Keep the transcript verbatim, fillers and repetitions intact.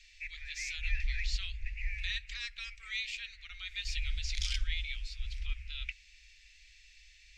with this setup here. So, Manpack operation, what am I missing? I'm missing my radio, so let's pop the